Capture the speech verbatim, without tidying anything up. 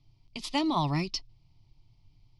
It's them all right.